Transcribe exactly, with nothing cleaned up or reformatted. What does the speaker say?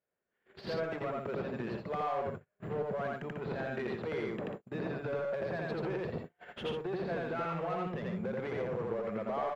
seventy-one percent is plowed, four point two percent is paved. This is the essence of it. So this has done one thing that we have forgotten about.